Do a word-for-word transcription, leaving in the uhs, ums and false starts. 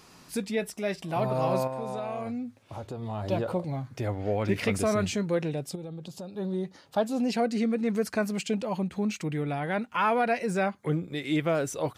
Sind die jetzt gleich laut oh, rausposaunen? Warte mal. Da, ja, gucken wir. Der Wally. Du kriegst auch noch einen schönen Beutel dazu, damit es dann irgendwie, falls du es nicht heute hier mitnehmen willst, kannst du bestimmt auch im Tonstudio lagern. Aber da ist er. Und Eva ist auch